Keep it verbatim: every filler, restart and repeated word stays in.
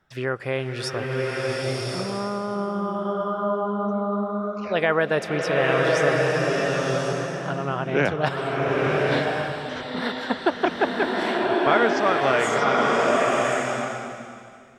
If you're okay and you're just like, oh. Like I read that tweet today and I was just like, I don't know how to answer yeah. that. My response, like,